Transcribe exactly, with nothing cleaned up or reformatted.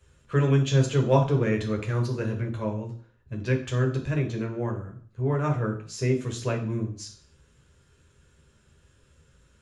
Colonel Winchester walked away to a council that had been called, and Dick turned to Pennington and Warner, who were not hurt save for slight wounds.